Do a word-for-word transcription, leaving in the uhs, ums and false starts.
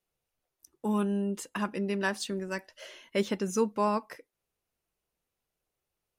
und habe in dem Livestream gesagt, hey, ich hätte so Bock,